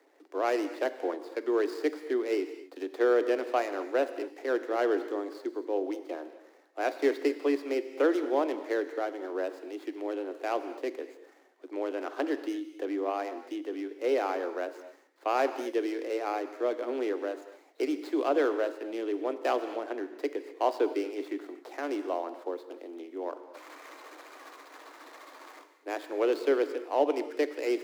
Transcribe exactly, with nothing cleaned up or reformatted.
Variety checkpoints, February sixth through eighth, to deter, identify, and arrest impaired drivers during Super Bowl weekend. Last year, state police made thirty-one impaired driving arrests and issued more than one thousand tickets, with more than one hundred D W I and D W A I arrests, five D W A I drug-only arrests, eighty-two other arrests, and nearly one thousand one hundred tickets also being issued from county law enforcement in New York. National Weather Service in Albany predicts a